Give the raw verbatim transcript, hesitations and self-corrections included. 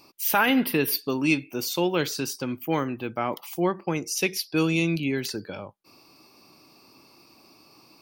Scientists believe the solar system formed about four point six billion years ago.